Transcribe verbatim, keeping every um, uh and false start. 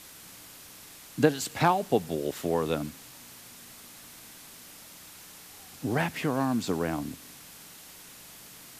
that it's palpable for them. Wrap your arms around them.